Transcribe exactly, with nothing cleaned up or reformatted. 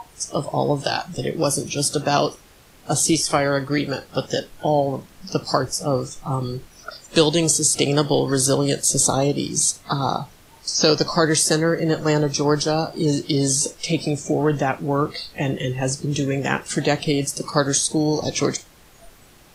of all of that, that it wasn't just about a ceasefire agreement, but that all the parts of um, building sustainable, resilient societies. Uh, so the Carter Center in Atlanta, Georgia is, is taking forward that work and, and has been doing that for decades. The Carter School at George